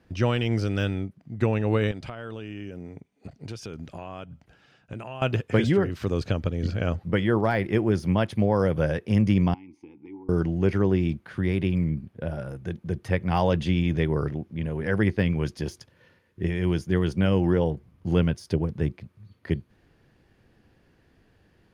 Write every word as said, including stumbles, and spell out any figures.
joinings and then going away entirely, and just an odd, an odd but history for those companies. Yeah. But you're right. It was much more of an indie mindset. They were literally creating uh, the the technology. They were, you know, everything was just. It was there was no real limits to what they could. could